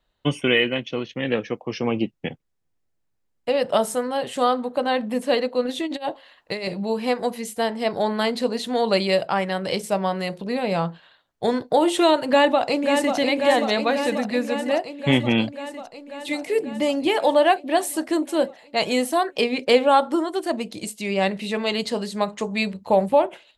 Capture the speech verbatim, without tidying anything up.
Uzun süre evden çalışmaya da çok hoşuma gitmiyor. Evet, aslında şu an bu kadar detaylı konuşunca e, bu hem ofisten hem online çalışma olayı aynı anda eş zamanlı yapılıyor ya. On, o şu an galiba en iyi seçenek gelmeye başladı gözümde. Hı hı. Çünkü denge olarak biraz sıkıntı. Yani insan evi, ev rahatlığını da tabii ki istiyor. Yani pijama ile çalışmak çok büyük bir konfor.